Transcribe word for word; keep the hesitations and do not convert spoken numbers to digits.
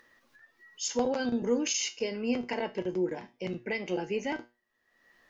Suau engruix que en mi encara perdura, em prenc la vida